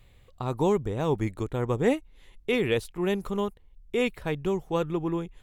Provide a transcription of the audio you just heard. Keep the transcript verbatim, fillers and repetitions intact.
আগৰ বেয়া অভিজ্ঞতাৰ বাবে এই ৰেষ্টুৰেণ্টখনত এই খাদ্যৰ সোৱাদ ল'বলৈ